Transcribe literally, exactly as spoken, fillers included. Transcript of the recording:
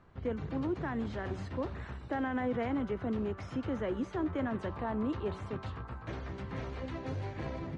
telopolo tany Jalisco, tanàna iray nandrefa ny Meksika izay isan'ny tena njakan'ny herisetra.